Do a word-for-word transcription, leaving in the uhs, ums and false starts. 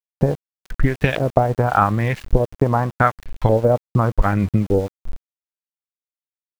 spielte er bei der Armeesportgemeinschaft Vorwärts Neubrandenburg.